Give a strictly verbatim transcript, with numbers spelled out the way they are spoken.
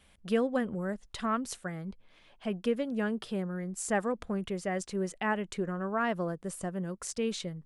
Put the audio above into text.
Gil Wentworth, Tom's friend, had given young Cameron several pointers as to his attitude on arrival at the Seven Oaks station.